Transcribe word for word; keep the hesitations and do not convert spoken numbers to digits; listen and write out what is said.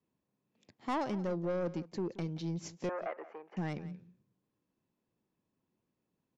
How in the world did two engines fail at the same time?